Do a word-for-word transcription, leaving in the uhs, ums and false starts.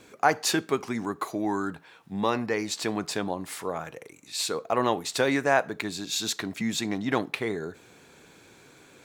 I typically record Mondays, Tim with Tim on Fridays. So I don't always tell you that because it's just confusing and you don't care.